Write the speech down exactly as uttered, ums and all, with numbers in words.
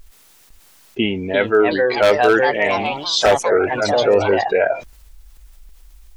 He never, he never recovered, recovered and suffered until his death.